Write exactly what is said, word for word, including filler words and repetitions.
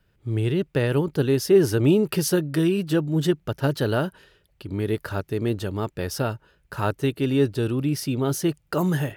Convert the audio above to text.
मेरे पैरों तले से ज़मीन खिसक गई जब मुझे पता चला कि मेरे खाते में जमा पैसा खाते के लिए ज़रूरी सीमा से कम है।